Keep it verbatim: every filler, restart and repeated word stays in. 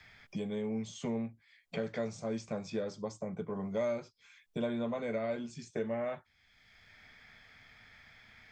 tiene un zoom que alcanza distancias bastante prolongadas. De la misma manera, el sistema